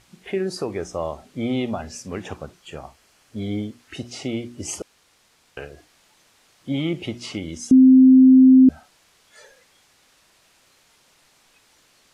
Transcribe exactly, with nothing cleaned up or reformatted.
필 속에서 이 말씀을 적었죠. 이 빛이 있어. 이 빛이 있어.